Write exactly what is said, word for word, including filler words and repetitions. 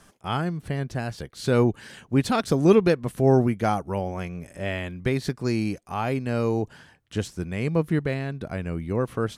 I'm fantastic. So we talked a little bit before we got rolling, and basically I know just the name of your band. I know your first